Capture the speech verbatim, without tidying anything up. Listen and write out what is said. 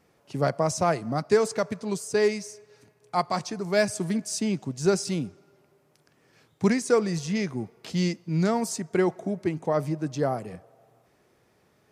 que vai passar aí. Mateus capítulo seis, a partir do verso vinte e cinco, diz assim: por isso eu lhes digo que não se preocupem com a vida diária,